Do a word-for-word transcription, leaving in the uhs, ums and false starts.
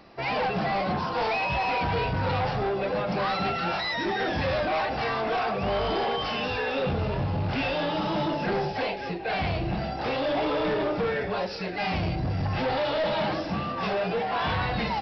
What's your name?